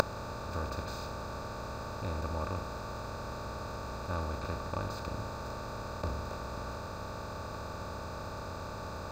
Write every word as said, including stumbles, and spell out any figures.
vertex in the model. Now we click widescreen.